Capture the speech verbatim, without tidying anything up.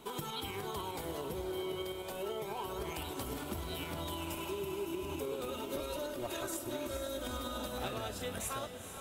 وحصريا على